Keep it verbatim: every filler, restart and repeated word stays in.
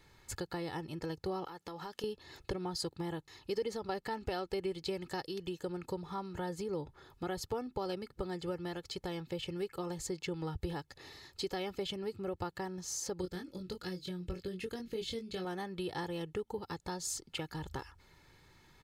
kekayaan intelektual atau haki termasuk merek. Itu disampaikan P L T Dirjen K I di Kemenkumham Razilo merespon polemik pengajuan merek Citayam Fashion Week oleh sejumlah pihak. Citayam Fashion Week merupakan sebutan untuk ajang pertunjukan fashion jalanan di area Dukuh Atas, Jakarta.